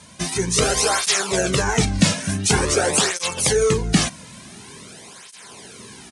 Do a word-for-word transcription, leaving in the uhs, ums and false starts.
You can cha-cha in the night, cha-cha till two.